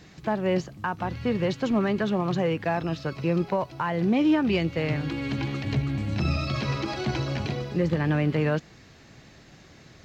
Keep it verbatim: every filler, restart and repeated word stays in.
Buenas tardes. A partir de estos momentos vamos a dedicar nuestro tiempo al medio ambiente. Desde la noventa y dos.